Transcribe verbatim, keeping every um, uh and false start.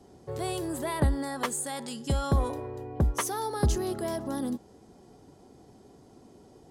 Things that I never said to you. So much regret running